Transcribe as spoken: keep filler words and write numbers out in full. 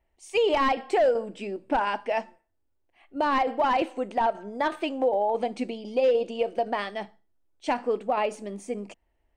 See, I told you, Parker. My wife would love nothing more than to be lady of the manor, chuckled Wiseman Sinclair.